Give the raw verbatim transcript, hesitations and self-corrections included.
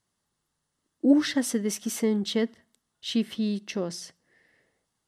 Ușa se deschise încet și fiicios.